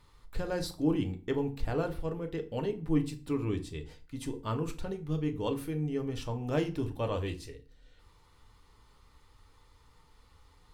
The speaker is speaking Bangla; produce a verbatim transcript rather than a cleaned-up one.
খেলায় স্কোরিং এবং খেলার ফর্ম্যাটে অনেক বৈচিত্র্য রয়েছে, কিছু আনুষ্ঠানিকভাবে গল্ফের নিয়মে সংজ্ঞায়িত করা হয়েছে।